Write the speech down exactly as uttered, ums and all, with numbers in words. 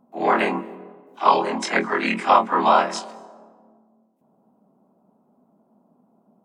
Warning. Hull integrity compromised.